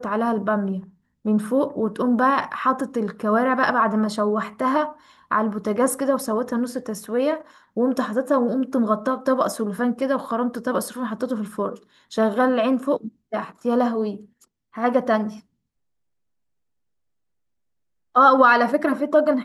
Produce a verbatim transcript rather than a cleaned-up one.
عليها البامية من فوق، وتقوم بقى حاطط الكوارع بقى بعد ما شوحتها على البوتاجاز كده وسويتها نص تسوية، وقمت حاططها وقمت مغطاها بطبق سلوفان كده، وخرمت طبق سلوفان حطيته في الفرن، شغال العين فوق وتحت، يا لهوي حاجة تانية. اه، وعلى فكرة في طاجن